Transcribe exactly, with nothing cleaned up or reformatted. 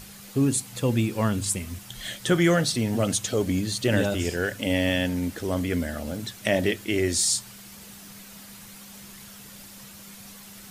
Who is Toby Orenstein? Toby Orenstein runs Toby's Dinner yes. Theater in Columbia, Maryland, and it is